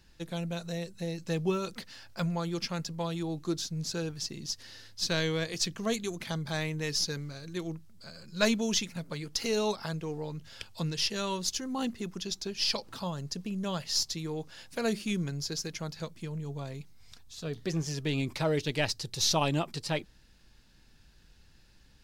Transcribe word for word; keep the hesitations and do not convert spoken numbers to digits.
They're going about their, their, their work and while you're trying to buy your goods and services. So uh, it's a great little campaign. There's some uh, little uh, labels you can have by your till and or on, on the shelves to remind people just to shop kind, to be nice to your fellow humans as they're trying to help you on your way. So businesses are being encouraged, I guess, to, to sign up to take